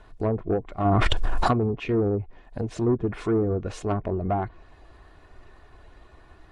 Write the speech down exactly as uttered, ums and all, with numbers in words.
Blunt walked aft, humming cheerily, and saluted Frere with a slap on the back.